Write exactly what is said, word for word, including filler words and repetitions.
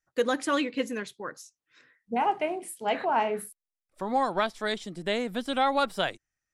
Good luck to all your kids in their sports. Yeah, thanks. Likewise. For more Restoration Today, visit our website,